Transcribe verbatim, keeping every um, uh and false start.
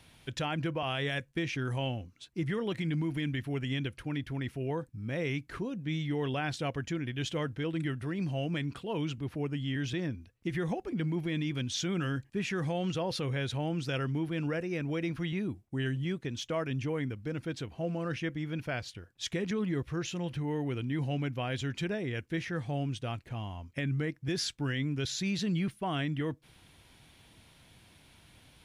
The time to buy at Fisher Homes. If you're looking to move in before the end of twenty twenty-four, May could be your last opportunity to start building your dream home and close before the year's end. If you're hoping to move in even sooner, Fisher Homes also has homes that are move-in ready and waiting for you, where you can start enjoying the benefits of homeownership even faster. Schedule your personal tour with a new home advisor today at fisher homes dot com and make this spring the season you find your